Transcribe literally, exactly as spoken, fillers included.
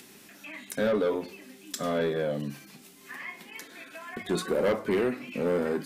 Hello, I um, just got up here. Uh,